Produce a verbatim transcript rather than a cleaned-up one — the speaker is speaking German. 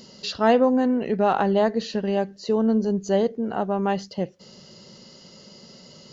Beschreibungen über allergische Reaktionen sind selten, aber meist heftig.